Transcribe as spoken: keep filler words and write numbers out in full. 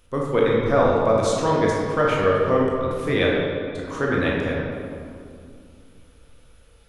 Both were impelled by the strongest pressure of hope and fear to criminate him.